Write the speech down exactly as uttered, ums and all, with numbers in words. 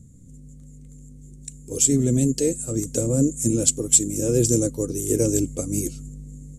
Posiblemente habitaban en las proximidades de la cordillera del Pamir.